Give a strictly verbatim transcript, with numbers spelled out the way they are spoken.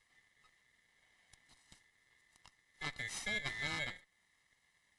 I can see the hair.